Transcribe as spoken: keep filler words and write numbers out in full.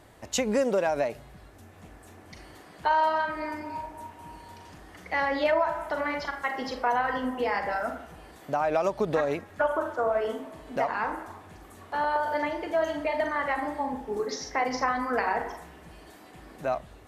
Ce gânduri aveai? Um, eu tocmai ce am participat la Olimpiadă. Da, ai luat locul doi. Locul doi, da. da. Uh, înainte de Olimpiadă mai aveam un concurs care s-a anulat. Da.